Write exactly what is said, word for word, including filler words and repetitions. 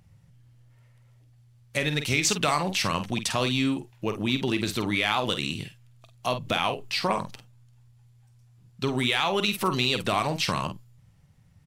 And in the case of Donald Trump, we tell you what we believe is the reality about Trump. The reality for me of Donald Trump